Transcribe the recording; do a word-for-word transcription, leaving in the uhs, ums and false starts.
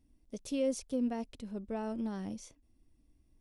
The tears came back to her brown eyes.